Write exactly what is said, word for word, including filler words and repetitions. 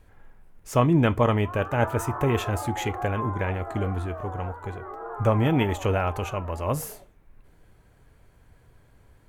Szóval minden paramétert átveszi, teljesen szükségtelen ugrálni a különböző programok között. De ami ennél is csodálatosabb az az,